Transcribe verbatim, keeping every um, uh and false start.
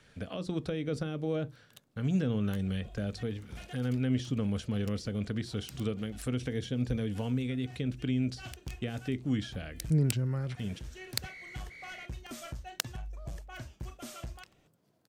De azóta igazából már minden online megy, tehát hogy nem, nem is tudom most Magyarországon, te biztos tudod, meg fölösleges nem tenni, hogy van még egyébként print játék újság? Nincsen már. Nincs.